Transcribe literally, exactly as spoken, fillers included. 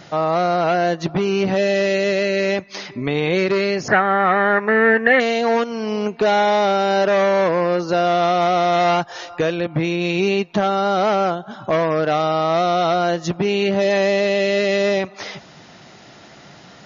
आज भी है मेरे सामने उनका रोज़ा, कल भी था और आज भी है।